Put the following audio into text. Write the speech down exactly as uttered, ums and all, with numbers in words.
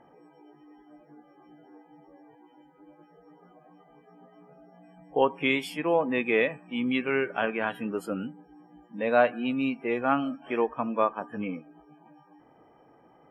곧 계시로 내게 비밀을 알게 하신 것은 내가 이미 대강 기록함과 같으니